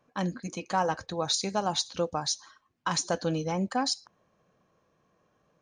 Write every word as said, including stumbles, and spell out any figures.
en criticar l'actuació de les tropes estatunidenques